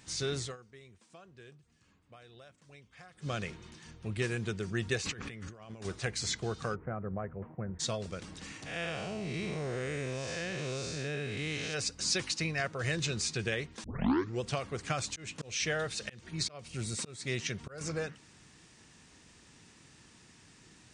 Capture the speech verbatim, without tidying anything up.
are being funded by left-wing PAC money. We'll get into the redistricting drama with Texas Scorecard founder Michael Quinn Sullivan. sixteen apprehensions today. We'll talk with Constitutional Sheriffs and Peace Officers Association President